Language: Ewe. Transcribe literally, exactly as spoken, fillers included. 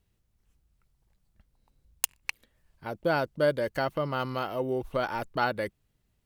Akpe akpe ɖeka ƒe mama ewo ƒe akpa ɖeka.